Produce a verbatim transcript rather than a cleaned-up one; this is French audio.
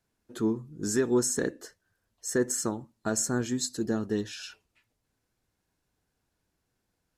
Taux zéro sept, sept cents à Saint-Just-d'Ardèche